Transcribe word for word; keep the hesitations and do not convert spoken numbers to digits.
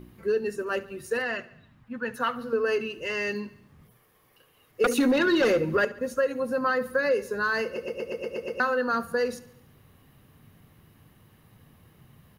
goodness, and like you said, you've been talking to the lady, and it's humiliating. Like, this lady was in my face, and I, out in my face.